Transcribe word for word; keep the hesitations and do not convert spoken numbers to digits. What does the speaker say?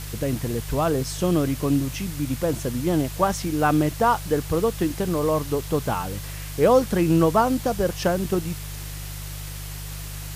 L'età intellettuale sono riconducibili, pensa Viviani, a quasi la metà del prodotto interno lordo totale e oltre il novanta per cento di